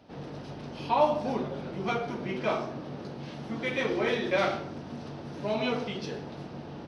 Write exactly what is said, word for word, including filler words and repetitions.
how good you have to become to get a well done from your teacher.